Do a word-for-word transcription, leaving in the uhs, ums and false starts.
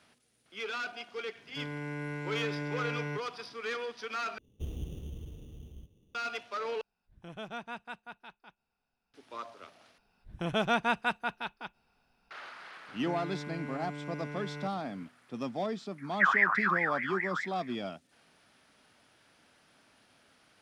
i radni kolektiv koji je stvoren u procesu revolucionarne parola okupatora. You are listening, perhaps for the first time, to the voice of Marshal Tito of Yugoslavia.